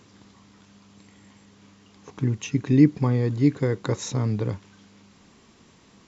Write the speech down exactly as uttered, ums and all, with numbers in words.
включи клип моя дикая кассандра